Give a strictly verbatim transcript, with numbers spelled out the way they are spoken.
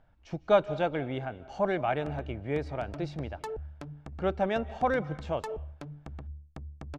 주가 조작을 위한 펄을 마련하기 위해서란 뜻입니다. 그렇다면 펄을 붙여